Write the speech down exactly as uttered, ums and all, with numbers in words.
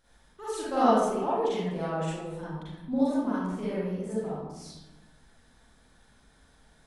As regards the origin of the Irish Wolfhound, more than one theory is advanced.